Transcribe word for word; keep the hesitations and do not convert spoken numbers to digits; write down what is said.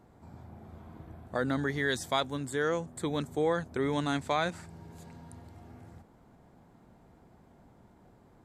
Our number here is five one zero, two one four, three one nine five.